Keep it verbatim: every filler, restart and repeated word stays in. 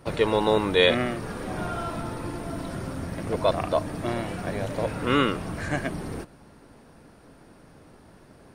酒も飲んで、うん、よかった。うん、ありがとう。うん